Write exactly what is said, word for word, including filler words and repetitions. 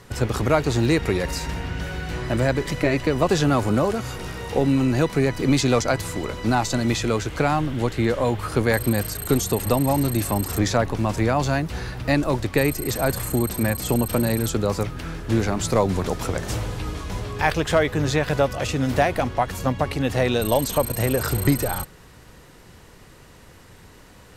Dat hebben we gebruikt als een leerproject. En we hebben gekeken, wat is er nou voor nodig om een heel project emissieloos uit te voeren. Naast een emissieloze kraan wordt hier ook gewerkt met kunststof damwanden die van gerecycled materiaal zijn. En ook de keten is uitgevoerd met zonnepanelen, zodat er duurzaam stroom wordt opgewekt. Eigenlijk zou je kunnen zeggen dat als je een dijk aanpakt, dan pak je het hele landschap, het hele gebied aan.